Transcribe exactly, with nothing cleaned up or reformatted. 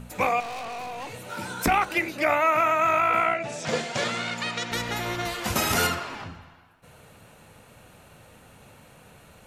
Ball. Talking guards.